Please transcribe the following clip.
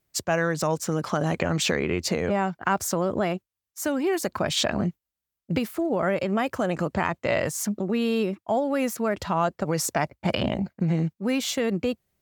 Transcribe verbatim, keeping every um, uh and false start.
better results in the clinic. I'm sure you do too. Yeah, absolutely. So here's a question. Before, in my clinical practice, we always were taught to respect pain. Mm-hmm. We should be